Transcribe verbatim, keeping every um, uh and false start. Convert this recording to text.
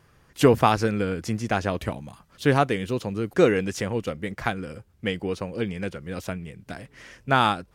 就发生了经济大萧条嘛，所以他等于说从这个个人的前后转变看了美国从二零年代转变到三零年代。那